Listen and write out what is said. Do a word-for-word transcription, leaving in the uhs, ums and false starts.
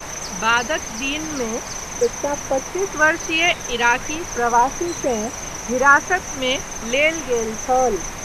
बादक दिन में एकटा पच्चीस वर्षीय इराकी प्रवासी के हिरासत में लेल गेल छल।